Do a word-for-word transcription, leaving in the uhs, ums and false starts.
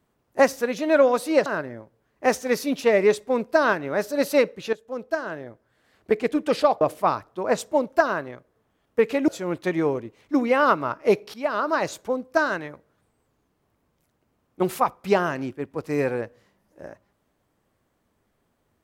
Essere generosi è spontaneo, essere sinceri è spontaneo, essere semplice è spontaneo, perché tutto ciò che ha fatto è spontaneo, perché lui sono ulteriori, lui ama e chi ama è spontaneo, non fa piani per poter eh,